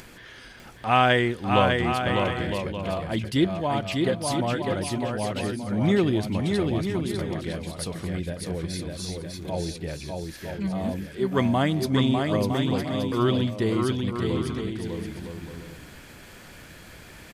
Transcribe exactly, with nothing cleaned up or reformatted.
I love I, these. I, love these. Love, love, uh, I did watch uh, I did Get Smart, but I didn't watch it nearly as much nearly as much as I watched Gadget. So for me, that's always always Gadget. Always Gadget. Um, it reminds me of like early days of Nickelodeon.